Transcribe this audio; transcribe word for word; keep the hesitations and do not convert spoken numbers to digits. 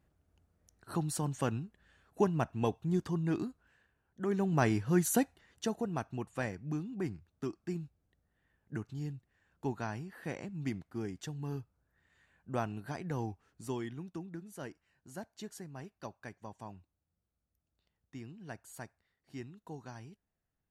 Không son phấn, khuôn mặt mộc như thôn nữ, đôi lông mày hơi xếch cho khuôn mặt một vẻ bướng bỉnh, tự tin. Đột nhiên, cô gái khẽ mỉm cười trong mơ. Đoàn gãi đầu rồi lúng túng đứng dậy, dắt chiếc xe máy cọc cạch vào phòng. Tiếng lạch sạch khiến cô gái